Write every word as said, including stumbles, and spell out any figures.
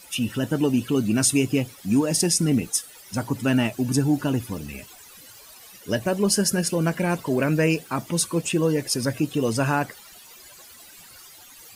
největších letadlových lodí na světě U S S Nimitz, zakotvené u břehů Kalifornie. Letadlo se sneslo na krátkou runway a poskočilo, jak se zachytilo za hák